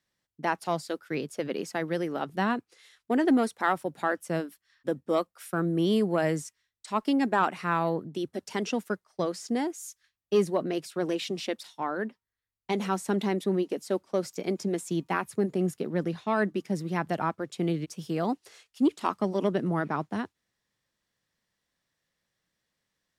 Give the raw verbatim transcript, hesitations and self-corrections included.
that's also creativity. So I really love that. One of the most powerful parts of the book for me was talking about how the potential for closeness is what makes relationships hard, and how sometimes when we get so close to intimacy, that's when things get really hard because we have that opportunity to heal. Can you talk a little bit more about that?